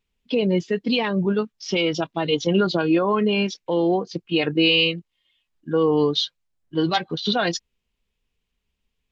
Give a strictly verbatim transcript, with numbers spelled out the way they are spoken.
que en este triángulo se desaparecen los aviones o se pierden los, los barcos. ¿Tú sabes?